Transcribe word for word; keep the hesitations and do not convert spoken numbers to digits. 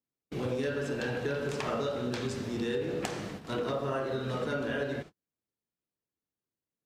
ونيابة عن كافة أعضاء المجلس الإداري أن أظهر إلى المقام العالي